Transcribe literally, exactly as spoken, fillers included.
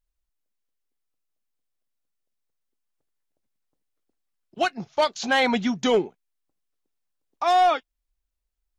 What in fuck's name are you doing? Oh!